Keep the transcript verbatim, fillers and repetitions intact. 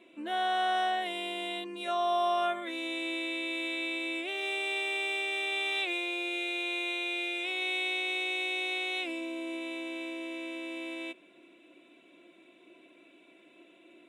in your